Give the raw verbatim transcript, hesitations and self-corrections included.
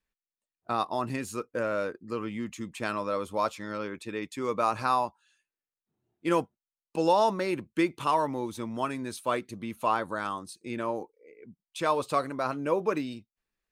uh, on his uh, little YouTube channel that I was watching earlier today too, about how, you know, Belal made big power moves in wanting this fight to be five rounds. You know, Chael was talking about how nobody